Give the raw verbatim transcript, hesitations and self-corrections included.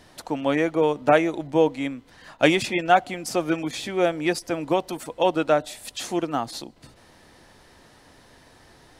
mojego daję ubogim, a jeśli na kim co wymusiłem, jestem gotów oddać w czwórnasób.